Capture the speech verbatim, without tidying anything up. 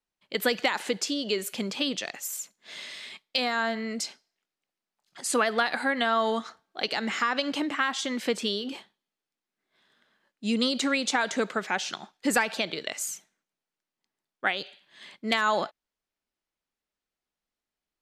It's like that fatigue is contagious. And so I let her know, like, I'm having compassion fatigue. You need to reach out to a professional because I can't do this. Right? Now,